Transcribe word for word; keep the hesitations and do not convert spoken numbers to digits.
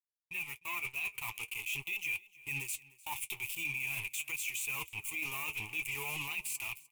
Never thought of that complication, did you? In this off to Bohemia and express yourself and free love and live your own life stuff.